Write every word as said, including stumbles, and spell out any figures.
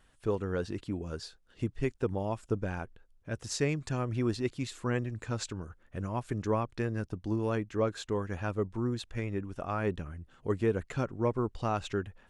filter as Icky was. He picked them off the bat. At the same time, he was Icky's friend and customer, and often dropped in at the Blue Light drugstore to have a bruise painted with iodine or get a cut rubber plastered